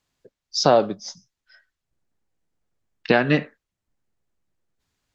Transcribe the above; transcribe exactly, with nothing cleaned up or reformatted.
Sabitsin. Yani